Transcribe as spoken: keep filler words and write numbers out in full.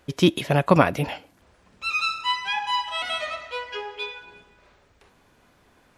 Ti Ivana Komadin.